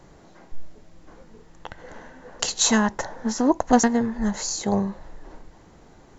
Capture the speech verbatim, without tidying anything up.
чат звук поставим на всю